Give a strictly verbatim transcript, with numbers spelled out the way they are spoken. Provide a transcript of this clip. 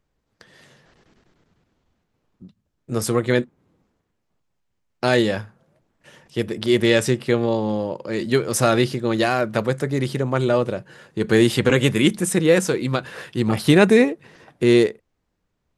No sé por qué me... Ah, ya. Que te, que te iba a decir que como... eh, yo, o sea, dije como ya, te apuesto que eligieron más la otra. Y después dije, pero qué triste sería eso. Ima- imagínate... eh,